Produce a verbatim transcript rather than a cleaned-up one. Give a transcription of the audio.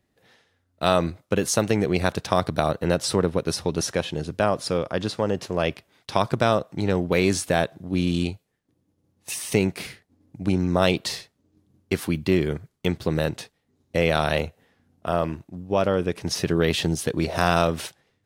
Um, but it's something that we have to talk about, and that's sort of what this whole discussion is about. So I just wanted to like talk about, you know, ways that we think we might, if we do, implement A I. Um, what are the considerations that we have?